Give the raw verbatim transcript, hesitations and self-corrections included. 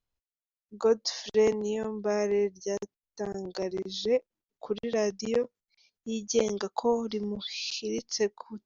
Godfrey Niyombare ryatangarije kuri radiyo yigenga ko rimuhiritse ku butegetsi.